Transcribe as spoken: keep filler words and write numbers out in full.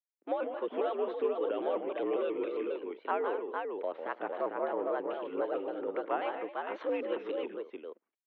মই খুচুৰা বস্তুৰ গুদামৰ ভিতৰলৈ গৈছিলোঁ আৰু সঁচা কাঠৰ পৰা ওলোৱা খিলনা পাই আচৰিত হৈছিলোঁ।